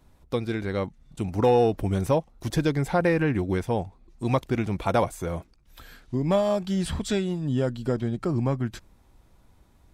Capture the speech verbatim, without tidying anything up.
어떤지를 제가 좀 물어보면서 구체적인 사례를 요구해서 음악들을 좀 받아왔어요. 음악이 소재인 이야기가 되니까 음악을 듣